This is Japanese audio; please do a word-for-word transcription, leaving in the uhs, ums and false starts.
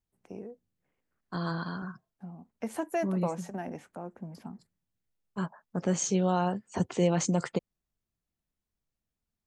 っていう。ああ。え、撮影とかはしないですか、久美さん。あ、私は撮影はしなくて